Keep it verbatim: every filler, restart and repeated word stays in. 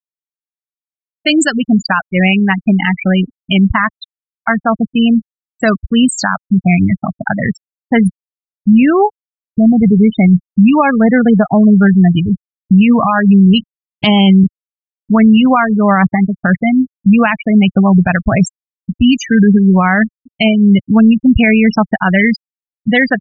things that we can stop doing that can actually impact our self-esteem. So please stop comparing yourself to others, because you, limited edition, you are literally the only version of you. You are unique, and when you are your authentic person, you actually make the world a better place. Be true to who you are, and when you compare yourself to others, there's a